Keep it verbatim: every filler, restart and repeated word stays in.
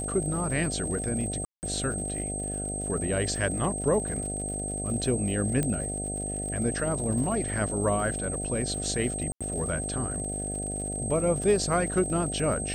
could not answer with any degree of certainty, for the ice had not broken until near midnight, and the traveler might have arrived at a place of safety before that time, but of this I could not judge,